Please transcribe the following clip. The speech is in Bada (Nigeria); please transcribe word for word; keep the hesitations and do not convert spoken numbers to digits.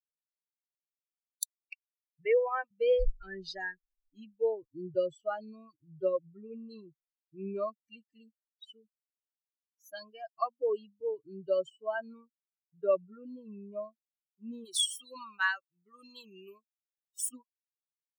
Bewabe anja ibo ndoswanu dobluni nyo klikli su. Sange opo ibo ndoswanu dobluni nyo ni sum ma bluni nu su.